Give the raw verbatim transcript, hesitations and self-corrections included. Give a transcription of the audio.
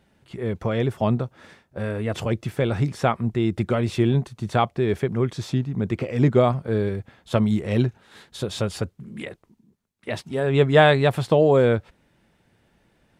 på alle fronter. Jeg tror ikke, de falder helt sammen. Det, det gør de sjældent. De tabte fem nul til City, men det kan alle gøre, øh, som i alle. Så, så, så ja, jeg, jeg, jeg, jeg forstår... Øh,